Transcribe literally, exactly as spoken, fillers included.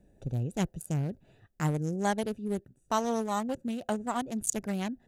today's episode. I would love it if you would follow along with me over on Instagram.